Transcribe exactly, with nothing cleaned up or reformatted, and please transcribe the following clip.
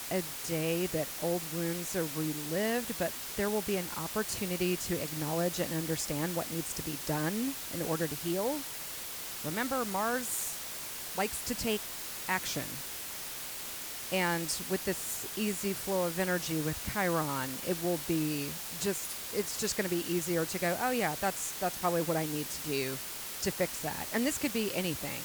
a day that old wounds are relived, but there will be an opportunity to acknowledge and understand what needs to be done in order to heal. Remember, Mars likes to take action. And with this easy flow of energy with Chiron, it will be just, it's just going to be easier to go, oh yeah, that's that's probably what I need to do to fix that. And this could be anything.